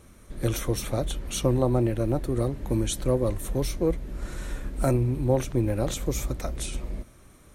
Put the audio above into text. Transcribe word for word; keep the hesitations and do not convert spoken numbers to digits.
Els fosfats són la manera natural com es troba el fòsfor en molts minerals fosfatats.